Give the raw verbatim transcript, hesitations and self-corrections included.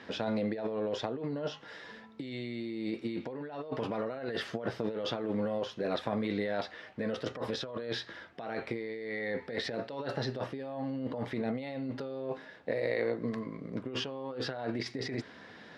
Nos han enviado los alumnos y, y por un lado pues valorar el esfuerzo de los alumnos, de las familias, de nuestros profesores, para que pese a toda esta situación, confinamiento, eh, incluso esa